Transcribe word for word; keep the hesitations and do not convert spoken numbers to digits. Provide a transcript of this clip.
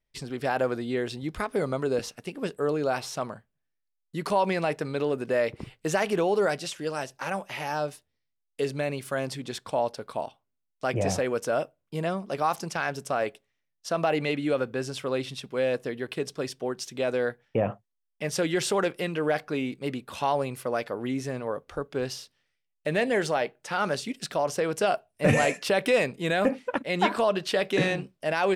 we've had over the years, and you probably remember this. I think it was early last summer. You called me in like the middle of the day. As I get older, I just realized I don't have as many friends who just call to call, like yeah. to say what's up, you know? Like oftentimes it's like somebody maybe you have a business relationship with or your kids play sports together. Yeah. And so you're sort of indirectly maybe calling for like a reason or a purpose. And then there's like, Thomas, you just call to say what's up and like check in, you know? And you called to check in, and I was